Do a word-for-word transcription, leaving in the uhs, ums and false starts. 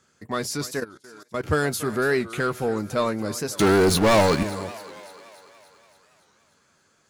My sister, my parents were very careful in telling my sister as well, you know.